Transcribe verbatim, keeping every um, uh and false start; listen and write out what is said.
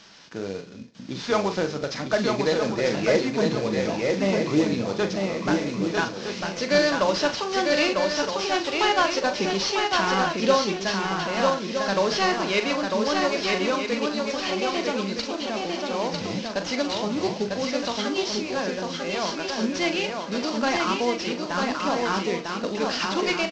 그 수영고사에서도 잠깐 얘기를 했는데 얘 같은 경우는 얘네 고향인 거죠. 맞습니다. 지금 러시아 청년들이 러시아 청년 총알바지가 되기 싫다 이런 입장이에요. 그러니까 러시아에서 예비군 동원령이 발령되고 있는 세계대전이 처음이라고 했죠. 그러니까 지금 전국 곳곳에서 항의 시위가 열렸는데요. 그러니까 전쟁이 누군가의 아버지, 남편, 아들, 그러니까 우리 가족에게